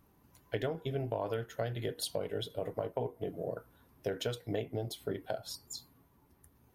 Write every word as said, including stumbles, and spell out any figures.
I don't even bother trying to get spiders out of my boat anymore, they're just maintenance-free pests.